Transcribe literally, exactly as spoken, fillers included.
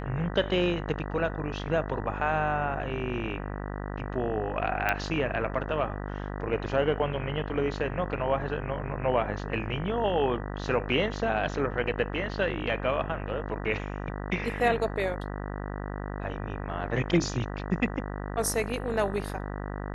¿Nunca te, te picó la curiosidad por bajar eh, tipo así a, a la parte de abajo? Porque tú sabes que cuando a un niño tú le dices no, que no bajes, no, no, no bajes, el niño se lo piensa, se lo requete piensa y acaba bajando, ¿eh? Porque, Hice algo peor. ay, mi madre, que sí. Conseguí una ouija.